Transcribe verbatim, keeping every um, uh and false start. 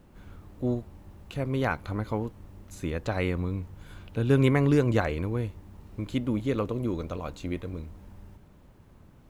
กูแค่ไม่อยากทำให้เขาเสียใจอะมึงแล้วเรื่องนี้แม่งเรื่องใหญ่นะเว้ยมึงคิดดูเหี้ยเราต้องอยู่กันตลอดชีวิตนะมึง